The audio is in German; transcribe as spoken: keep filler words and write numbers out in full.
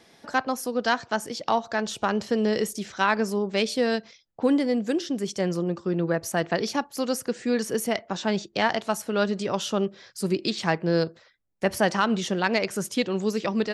Gerade noch so gedacht, was ich auch ganz spannend finde, ist die Frage so, welche Kundinnen wünschen sich denn so eine grüne Website? Weil ich habe so das Gefühl, das ist ja wahrscheinlich eher etwas für Leute, die auch schon, so wie ich halt, eine Website haben, die schon lange existiert und wo sich auch mit der